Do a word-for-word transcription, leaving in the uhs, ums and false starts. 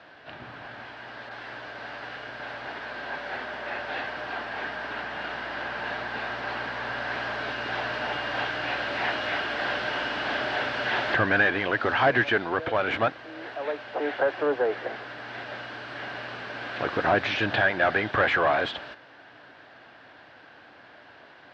Terminating liquid hydrogen replenishment. L H two pressurization. Liquid hydrogen tank now being pressurized.